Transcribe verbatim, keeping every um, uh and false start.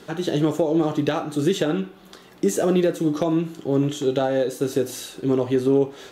Hatte ich eigentlich mal vor, um auch die Daten zu sichern, ist aber nie dazu gekommen und äh, daher ist das jetzt immer noch hier so